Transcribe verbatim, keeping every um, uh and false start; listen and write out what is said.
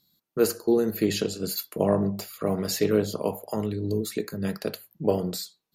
The schooling fishes is formed from a series of only loosely connected bonds.